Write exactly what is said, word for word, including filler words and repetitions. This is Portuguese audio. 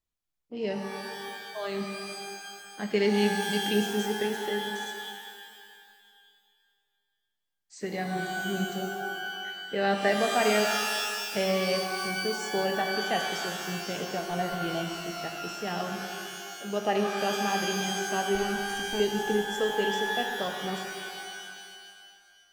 Ia. Sonho. Aquele de, de príncipes e princesas. Seria muito. Eu até botaria é, muitas flores artificiais, porque eu assim, tenho tenho uma alergia, né? Flores artificial. Eu botaria para as madrinhas, sabe? Um espírito solteiro super top, nossa.